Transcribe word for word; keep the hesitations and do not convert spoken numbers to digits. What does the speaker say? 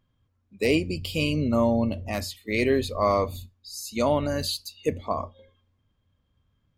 They became known as creators of Zionist hip hop.